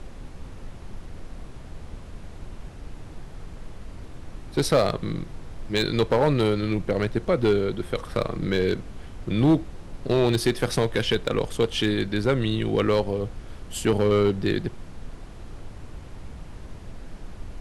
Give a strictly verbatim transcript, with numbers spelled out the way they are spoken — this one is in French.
C'est ça. Mais nos parents ne, ne nous permettaient pas de, de faire ça. Mais nous, on essayait de faire ça en cachette. Alors, soit chez des amis ou alors euh, sur euh, des, des